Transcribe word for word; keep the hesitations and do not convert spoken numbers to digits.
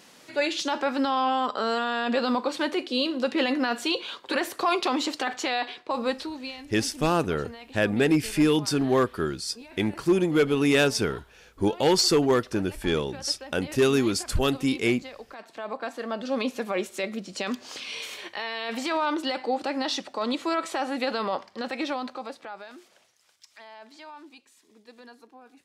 To jeszcze na pewno, e, wiadomo, kosmetyki do pielęgnacji, które skończą się w trakcie pobytu, więc... His father had many fields and workers, including Rebbe Eliezer, who also worked in the fields until he was twenty-eight. U Kacpra, bo Kacper ma dużo miejsca w walizce, jak widzicie. E, wzięłam z leków, tak na szybko, Nifuroksazy, wiadomo, na takie żołądkowe sprawy. E, wzięłam Vicks, gdyby nas zapował jakiś